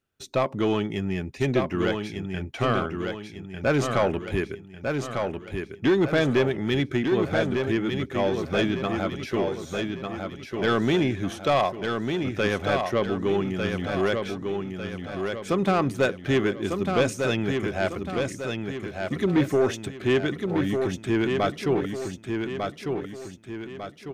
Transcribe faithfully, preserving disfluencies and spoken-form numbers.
stop going in the intended direction in the and turn. Direction and that is called a pivot. That is called a pivot. During the pandemic, many people have had to pivot because they did not have a choice. They did not have a choice. There are many who stop. There are many but they have had trouble going in the new direction. Going in the new direction. Sometimes that pivot is the best thing that could happen to you. You can be forced to pivot, or you can pivot by choice. You can pivot by choice.